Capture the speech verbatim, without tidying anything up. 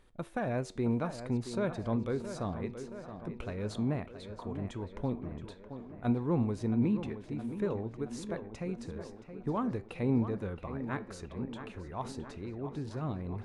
Affairs being thus concerted on both sides, the players met according to appointment, and the room was immediately filled with spectators, who either came thither by accident, curiosity, or design.